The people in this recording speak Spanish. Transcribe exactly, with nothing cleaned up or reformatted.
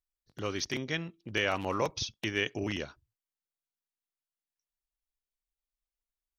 Lo distinguen de Amolops y de Huia.